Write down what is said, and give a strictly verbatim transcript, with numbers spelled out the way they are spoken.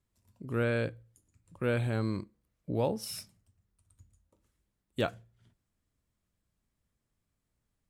Gra Graham Walls. Yeah.